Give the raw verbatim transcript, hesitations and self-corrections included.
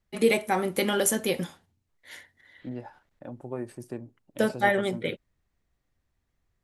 directamente no los atiendo. Ya, es un poco difícil esa situación. Totalmente.